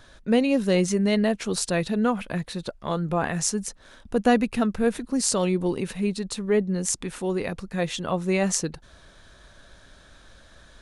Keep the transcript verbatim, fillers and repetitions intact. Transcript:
Many of these in their natural state are not acted on by acids, but they become perfectly soluble if heated to redness before the application of the acid.